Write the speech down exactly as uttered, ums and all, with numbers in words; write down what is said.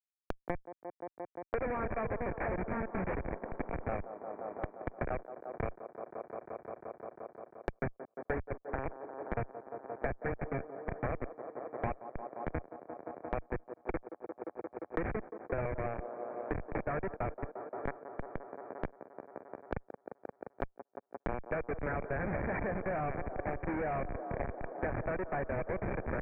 Now then, and uh, we uh, got started by the